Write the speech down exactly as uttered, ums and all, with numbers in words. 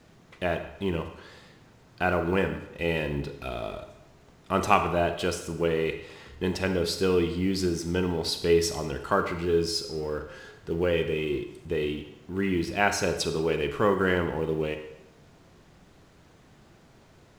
at, you know, at a whim. And uh, on top of that, just the way Nintendo still uses minimal space on their cartridges, or the way they they reuse assets, or the way they program, or the way